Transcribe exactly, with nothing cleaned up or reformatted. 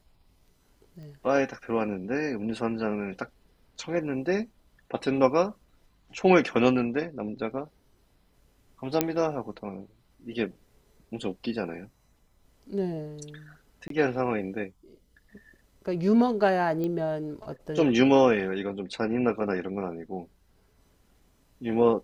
네. 바에 딱 들어왔는데 음료수 한 잔을 딱 청했는데 바텐더가 총을 겨눴는데 남자가 감사합니다 하고 딱 이게 엄청 웃기잖아요. 네. 특이한 상황인데 그러니까 유머인가요? 아니면 어떤, 좀 유머예요. 이건 좀 잔인하거나 이런 건 아니고 유머